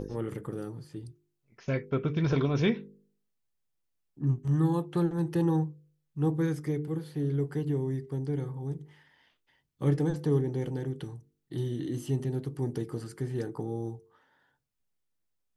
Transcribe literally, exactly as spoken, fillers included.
como lo recordamos, sí. Exacto. ¿Tú tienes alguno así? No, actualmente no. No, pues es que por sí lo que yo vi cuando era joven. Ahorita me estoy volviendo a ver Naruto. Y, y sí entiendo tu punto. Hay cosas que sí dan como